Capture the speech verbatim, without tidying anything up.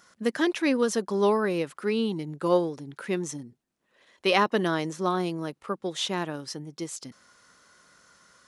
The country was a glory of green and gold and crimson, the Apennines lying like purple shadows in the distance.